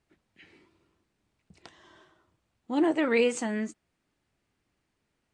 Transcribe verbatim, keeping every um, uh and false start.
One of the reasons